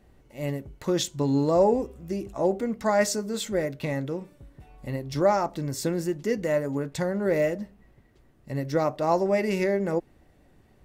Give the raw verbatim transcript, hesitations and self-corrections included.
and it pushed below the open price of this red candle, and it dropped, and as soon as it did that, it would have turned red, and it dropped all the way to here. Nope.